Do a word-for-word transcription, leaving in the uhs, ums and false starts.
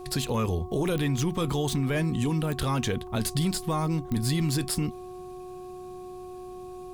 fünfzig Euro. Oder den super großen Van Hyundai Trajet als Dienstwagen mit sieben Sitzen